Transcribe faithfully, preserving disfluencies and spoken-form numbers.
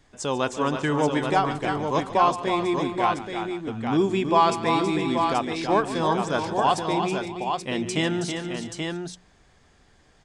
So let's run through what we've got. We've got Book Boss Baby, we've got the movie Boss Baby, we've got the short films, that's Boss Baby, and Tim's, and Tim's.